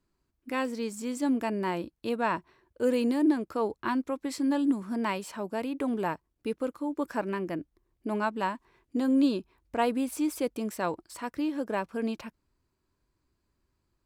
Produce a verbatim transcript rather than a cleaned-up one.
गाज्रि जि जोम गान्नाय एबा ओरैनो नोंखौ आनप्रफेसनेल नुहोनाय सावगारि दंब्ला बेफोरखौ बोखारनांगोन, नङाब्ला नोंनि प्राइभेसि सेटिंसआव साख्रि होग्राफोरनि थाखाय